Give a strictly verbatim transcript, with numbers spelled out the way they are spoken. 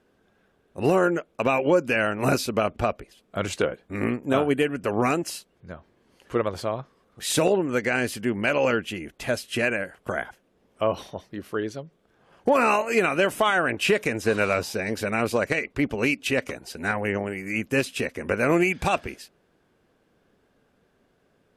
Learn about wood there and less about puppies. Understood. Mm-hmm. No, uh, we did with the runts. No. Put them on the saw? We sold them to the guys who do metallurgy, test jet aircraft. Oh, you freeze them? Well, you know, they're firing chickens into those things, and I was like, hey, people eat chickens, and now we only eat this chicken, but they don't eat puppies.